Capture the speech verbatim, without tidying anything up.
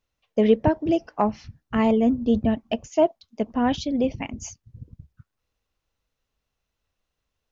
The Republic of Ireland did not accept the partial defence.